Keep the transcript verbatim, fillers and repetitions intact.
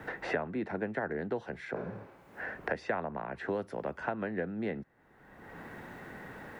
想必他跟这儿的人都很熟。他下了马车，走到看门人面